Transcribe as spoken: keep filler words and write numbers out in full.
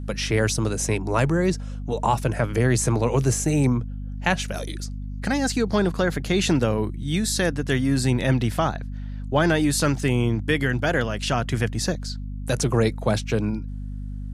but share some of the same libraries will often have very similar or the same hash values. Can I ask you a point of clarification, though? You said that they're using M D five. Why not use something bigger and better like S H A two fifty-six? That's a great question.